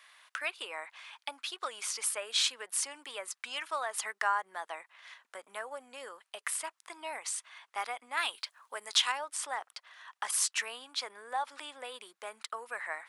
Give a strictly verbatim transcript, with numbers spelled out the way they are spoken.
prettier, and people used to say she would soon be as beautiful as her godmother. But no one knew, except the nurse, that at night, when the child slept, a strange and lovely lady bent over her.